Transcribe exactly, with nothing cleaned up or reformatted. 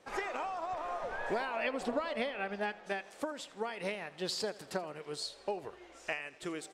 Well, it was the right hand. I mean, that, that first right hand just set the tone. It was over. And to his